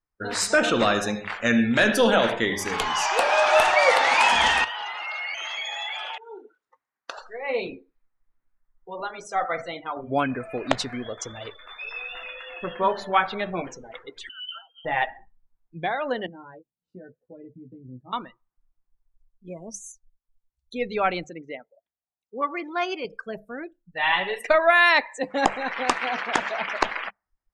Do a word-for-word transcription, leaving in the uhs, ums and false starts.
specializing in mental health cases. Great. Well, let me start by saying how wonderful each of you look tonight. For folks watching at home tonight, it turns out that Marilyn and I share quite a few things in common. Yes. Give the audience an example. We're related, Clifford. That is correct.